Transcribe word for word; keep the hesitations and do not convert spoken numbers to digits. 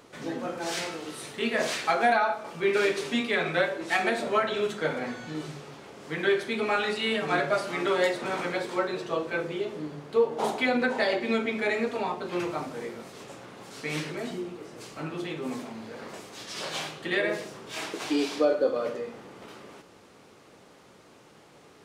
ठीक है। अगर आप विंडो एक्सपी के अंदर एम एस वर्ड यूज कर रहे हैं, विंडो एक्सपी का मान लीजिए हमारे पास विंडो है, इसमें हम एम एस वर्ड इंस्टॉल कर दिए, तो उसके अंदर टाइपिंग वाइपिंग करेंगे तो वहाँ पे दोनों काम करेगा, पेंट में अंडू से ही दोनों काम करेगा। क्लियर है? एक बार दबा दे।